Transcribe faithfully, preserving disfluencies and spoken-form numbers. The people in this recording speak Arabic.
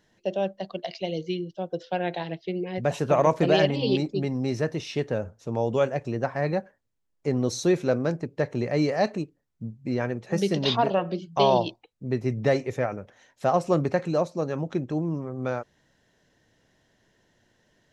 أنت تقعد تاكل أكلة لذيذة، تقعد تتفرج على فيلم قاعد بس تحت تعرفي البطانية، بقى من مي... رايق كده. من ميزات الشتاء في موضوع الاكل ده حاجه، ان الصيف لما انت بتاكلي اي اكل ب- يعني بتحس انك ب... بتتحرر، بتتضايق. اه بتتضايقي فعلا. فاصلا بتاكلي اصلا يعني ممكن تقوم ما